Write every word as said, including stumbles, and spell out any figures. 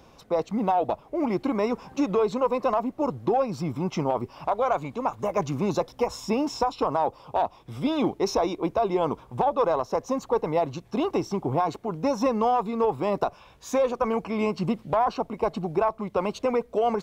Pet Minalba, um litro e meio de dois reais e noventa e nove centavos por dois reais e vinte e nove centavos. Agora, Vinho, tem uma adega de vinhos aqui que é sensacional. Ó, vinho, esse aí, o italiano, Valdorella, setecentos e cinquenta mililitros de trinta e cinco reais por dezenove reais e noventa centavos. Seja também um cliente V I P, baixa o aplicativo gratuitamente, tem um e-commerce.